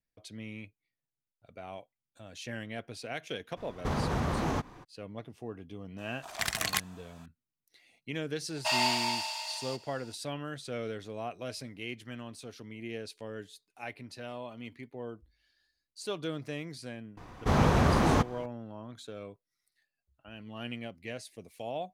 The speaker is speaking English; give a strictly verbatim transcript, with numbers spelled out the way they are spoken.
to me about uh, sharing episodes, actually a couple of episodes. So I'm looking forward to doing that. And, um, you know, this is the slow part of the summer, so there's a lot less engagement on social media as far as I can tell. I mean, people are still doing things and the podcast is still rolling along. So I'm lining up guests for the fall.